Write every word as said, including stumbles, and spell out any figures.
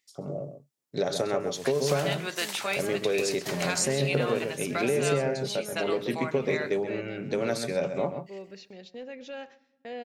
como la zona boscosa, también puedes ir como al centro, ver iglesias, o sea, como lo típico de, de, un, de una ciudad, ¿no?